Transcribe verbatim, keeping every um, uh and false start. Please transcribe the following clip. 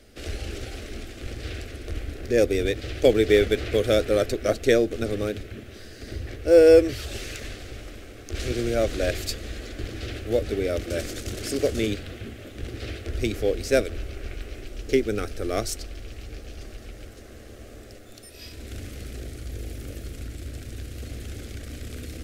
They'll be a bit, probably be a bit butthurt that I took that kill, but never mind. Um, what do we have left? What do we have left? Still got me P forty-seven. Keeping that to last.